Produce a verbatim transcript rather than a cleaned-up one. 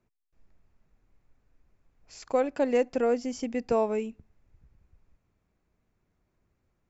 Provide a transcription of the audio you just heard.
сколько лет розе сябитовой